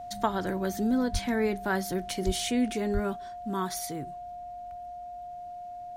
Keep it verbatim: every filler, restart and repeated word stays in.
His father was a military advisor to the Shu general Ma Su.